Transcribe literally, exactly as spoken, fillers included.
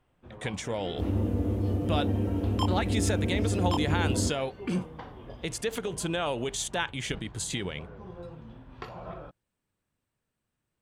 control. But, like you said, the game doesn't hold your hand, so it's difficult to know which stat you should be pursuing.